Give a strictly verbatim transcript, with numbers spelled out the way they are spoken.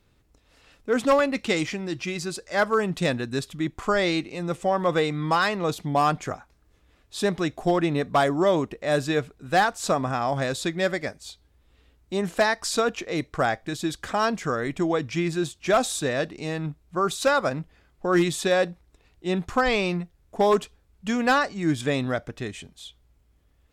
There's no indication that Jesus ever intended this to be prayed in the form of a mindless mantra, simply quoting it by rote as if that somehow has significance. In fact, such a practice is contrary to what Jesus just said in verse seven, where he said, in praying, quote, do not use vain repetitions.